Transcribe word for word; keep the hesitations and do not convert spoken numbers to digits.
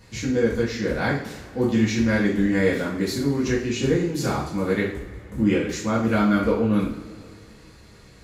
girişimleri taşıyarak o girişimlerle dünyaya damgasını vuracak işlere imza atmaları. Bu yarışma bir anlamda onun